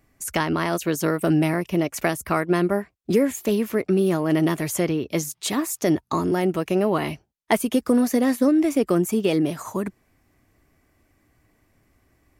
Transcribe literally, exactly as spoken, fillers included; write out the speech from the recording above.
SkyMiles Reserve American Express card member, your favorite meal in another city is just an online booking away. Así que conocerás dónde se consigue el mejor